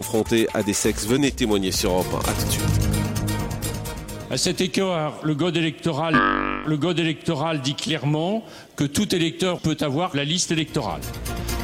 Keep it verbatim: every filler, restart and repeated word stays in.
Confrontés à des sexes, venez témoigner sur Europe un. À tout de suite. À cet égard, le code électoral, le code électoral dit clairement que tout électeur peut avoir la liste électorale.